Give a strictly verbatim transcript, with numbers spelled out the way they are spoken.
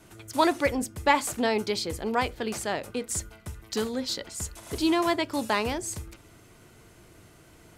It's one of Britain's best known dishes, and rightfully so. It's delicious. But do you know why they're called bangers?